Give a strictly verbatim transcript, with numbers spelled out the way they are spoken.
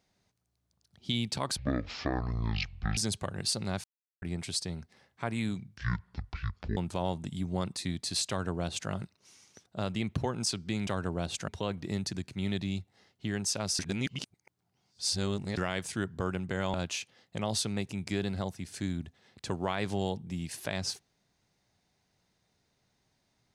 He talks about finding his business partners, something that I find pretty interesting. How do you get the people involved that you want to to start a restaurant? Uh, the importance of being start a restaurant plugged into the community here in South City. So drive through at Bird and Barrel, and also making good and healthy food to rival the fast